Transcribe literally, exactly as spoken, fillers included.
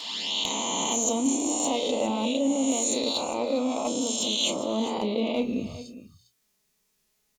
Ansonsten zeigte der handelnde Mensch vage und andere Symptome an den Ecken.